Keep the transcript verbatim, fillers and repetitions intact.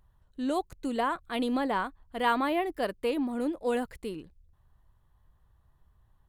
लोक तुला आणि मला रामायणकर्ते म्हणून ओळखतील.